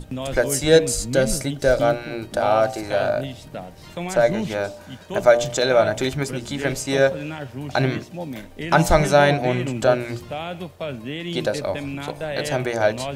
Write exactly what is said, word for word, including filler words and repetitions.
platziert. Das liegt daran, da dieser Zeiger hier an der falschen Stelle war. Natürlich müssen die Keyframes hier an dem Anfang sein und dann geht das auch. So, jetzt haben wir halt